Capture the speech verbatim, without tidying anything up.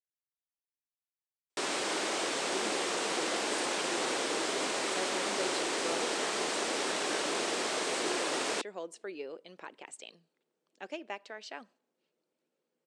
Holds for you in podcasting. Okay, back to our show.